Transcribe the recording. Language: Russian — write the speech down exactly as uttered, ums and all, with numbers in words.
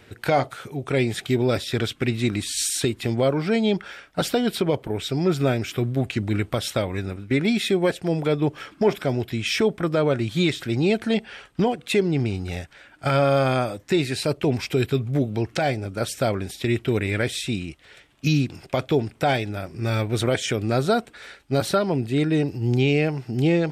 Как украинские власти распорядились с этим вооружением, остается вопросом. Мы знаем, что буки были поставлены в Тбилиси в восьмом году, может, кому-то еще продавали, есть ли, нет ли, но тем не менее. Тезис о том, что этот бук был тайно доставлен с территории России и потом тайно возвращен назад, на самом деле не, не